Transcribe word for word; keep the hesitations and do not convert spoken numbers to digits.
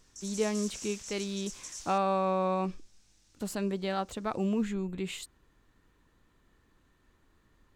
jídelníčky, který uh, to jsem viděla třeba u mužů, když